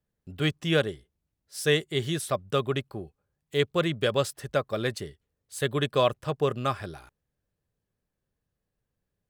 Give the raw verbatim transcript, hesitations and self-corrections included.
ଦ୍ୱିତୀୟରେ, ସେ ଏହି ଶବ୍ଦଗୁଡ଼ିକୁ ଏପରି ବ୍ୟବସ୍ଥିତ କଲେ ଯେ ସେଗୁଡ଼ିକ ଅର୍ଥପୂର୍ଣ୍ଣ ହେଲା ।